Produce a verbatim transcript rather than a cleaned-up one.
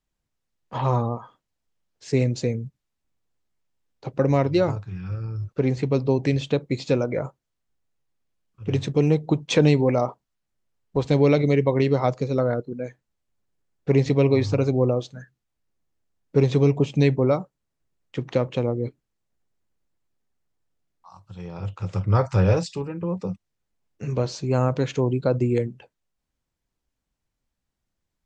हाँ, same same. थप्पड़ मार दिया। हुआ क्या? प्रिंसिपल दो तीन स्टेप पीछे चला गया। अरे। प्रिंसिपल ने कुछ नहीं बोला। उसने बोला कि मेरी पगड़ी पे हाथ कैसे लगाया तूने। प्रिंसिपल को इस तरह हाँ। से बोला उसने। प्रिंसिपल कुछ नहीं बोला, चुपचाप चला गया। अरे यार, खतरनाक था यार स्टूडेंट वो तो। बस यहाँ पे स्टोरी का दी एंड।